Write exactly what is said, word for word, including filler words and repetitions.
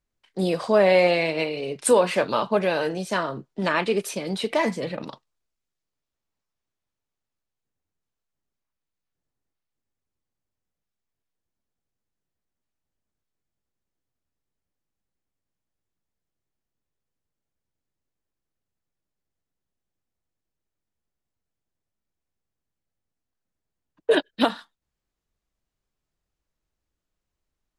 你会做什么，或者你想拿这个钱去干些什么？